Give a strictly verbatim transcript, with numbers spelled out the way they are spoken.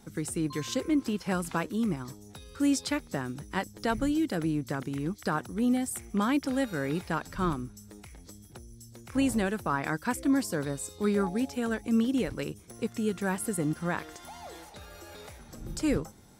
have received your shipment details by email. Please check them at w w w dot renus my delivery dot com. Please notify our customer service or your retailer immediately if the address is incorrect. two.